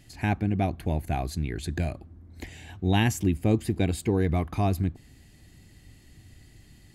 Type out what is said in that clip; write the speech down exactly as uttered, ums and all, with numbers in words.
This happened about twelve thousand years ago. Lastly, folks, we've got a story about cosmic